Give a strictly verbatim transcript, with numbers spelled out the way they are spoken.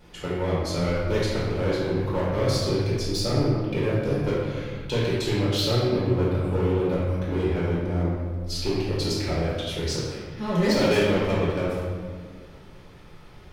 twenty-one. So next couple of days will be quite nice to get some sun and get out there, but don't get too much sun and you'll end up, or you'll end up like me having um, skin cancers cut out just recently. Oh, really? So they're my public health